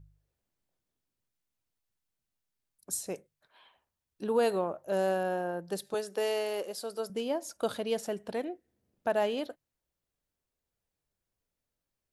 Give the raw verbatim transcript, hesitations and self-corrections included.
Sí. Luego, eh, después de esos dos días, cogerías el tren para ir.